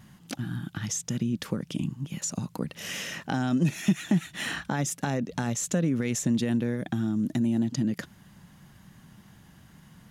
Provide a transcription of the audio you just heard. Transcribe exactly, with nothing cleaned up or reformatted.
Uh, I study twerking. Yes, awkward. Um, I, I, I study race and gender um, and the unintended